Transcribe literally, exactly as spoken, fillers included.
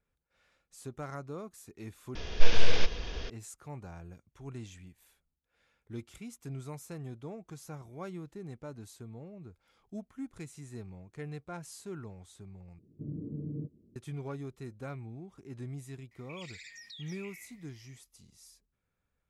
Ce paradoxe est folie et scandale pour les Juifs. Le Christ nous enseigne donc que sa royauté n'est pas de ce monde, ou plus précisément qu'elle n'est pas selon ce monde. C'est une royauté d'amour et de miséricorde, mais aussi de justice.